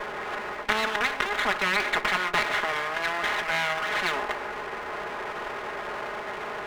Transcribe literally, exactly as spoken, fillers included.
I'm waiting for Derek to come back from New Smile Field.